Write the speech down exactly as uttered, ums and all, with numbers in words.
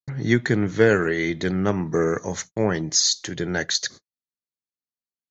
you can vary the number of points to the next